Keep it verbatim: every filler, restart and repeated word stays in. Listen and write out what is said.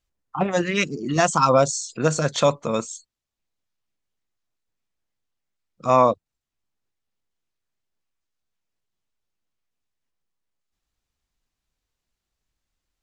ايوه دي لسعة، بس لسعة شطة بس. اه.